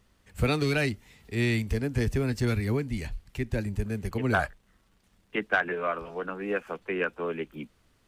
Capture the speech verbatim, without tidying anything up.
Fernando Gray, eh, intendente de Esteban Echeverría. Buen día. ¿Qué tal, intendente? ¿Cómo le va? ¿Qué tal, Eduardo? Buenos días a usted y a todo el equipo.